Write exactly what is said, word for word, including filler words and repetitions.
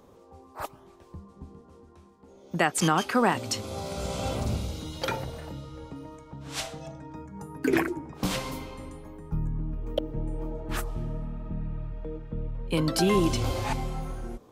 That's not correct. Indeed.